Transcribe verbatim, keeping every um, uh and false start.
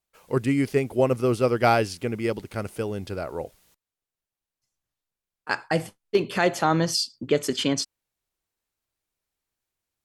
Or do you think one of those other guys is going to be able to kind of fill into that role? I think Ky Thomas gets a chance